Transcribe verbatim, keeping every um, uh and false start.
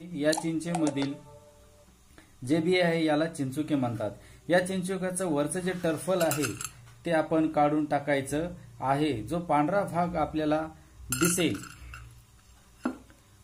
या चिंचेमधील जे बी आहे याला चिंचुके म्हणतात। या चिंचुक्याचं वरचं जे टर्फल आहे ते आपण काढून टाकायचं आहे। जो पांढरा भाग आपल्याला दिसेल